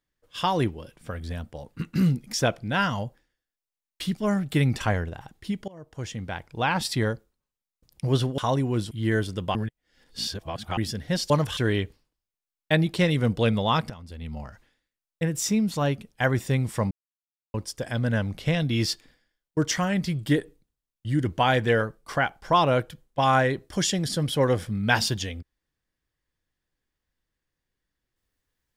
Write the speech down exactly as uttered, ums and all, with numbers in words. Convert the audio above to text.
Hollywood, for example. Except now, people are getting tired of that. People are pushing back. Last year was Hollywood's years of the box recent history, one of history, and you can't even blame the lockdowns anymore. And it seems like everything from notes to M and M candies, we're trying to get you to buy their crap product by pushing some sort of messaging.